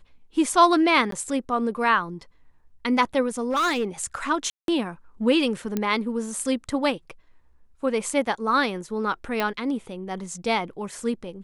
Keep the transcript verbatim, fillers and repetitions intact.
he saw a man asleep on the ground, and that there was a lioness crouched near, waiting for the man who was asleep to wake. For they say that lions will not prey on anything that is dead or sleeping.